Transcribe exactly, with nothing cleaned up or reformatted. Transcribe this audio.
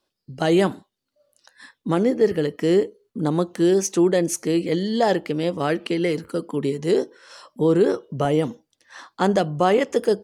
பயம். மனிதர்களுக்கு, நமக்கு, ஸ்டூடெண்ட்ஸ்க்கு எல்லாருக்குமே வாழ்க்கையில் இருக்கக்கூடியது ஒரு பயம். அந்த பயத்துக்கு